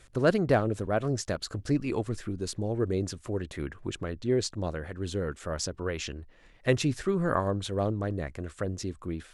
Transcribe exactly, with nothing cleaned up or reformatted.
The letting down of the rattling steps completely overthrew the small remains of fortitude which my dearest mother had reserved for our separation, and she threw her arms around my neck in a frenzy of grief.